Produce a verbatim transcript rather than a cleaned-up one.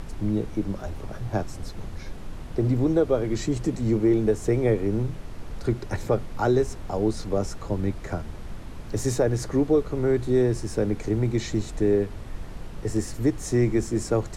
mir eben einfach ein Herzenswunsch. Denn die wunderbare Geschichte Die Juwelen der Sängerin drückt einfach alles aus, was Comic kann. Es ist eine Screwball-Komödie, es ist eine Krimi-Geschichte, es ist witzig, es ist auch